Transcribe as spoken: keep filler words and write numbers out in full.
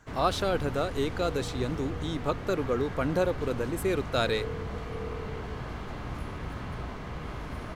ಆಷಾಢದ ಏಕಾದಶಿಯಂದು ಈ ಭಕ್ತರುಗಳು ಪಂಢರಪುರದಲ್ಲಿ ಸೇರುತ್ತಾರೆ.